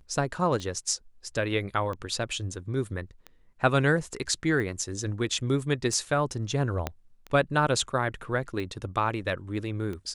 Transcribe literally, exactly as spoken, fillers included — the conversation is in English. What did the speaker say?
Psychologists, studying our perceptions of movement, have unearthed experiences in which movement is felt in general, but not ascribed correctly to the body that really moves.